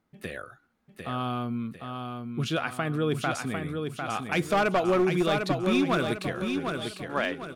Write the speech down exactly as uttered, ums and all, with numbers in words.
there. There, um, there. Um, which I find really fascinating. I find really fascinating. Uh, I thought about what it would be like to be one of the characters. Be one of the characters. Right.